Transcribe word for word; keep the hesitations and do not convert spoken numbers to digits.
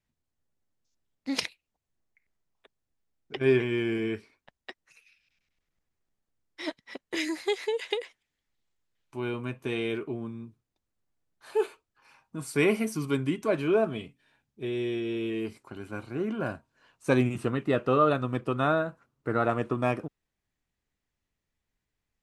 Eh, puedo meter un... No sé, Jesús bendito, ayúdame. Eh, ¿cuál es la regla? O sea, al inicio metía todo, ahora no meto nada, pero ahora meto una...